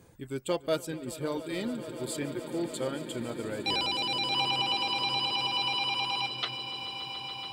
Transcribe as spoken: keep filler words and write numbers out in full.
If the top button is held in, it will send the call tone to another radio.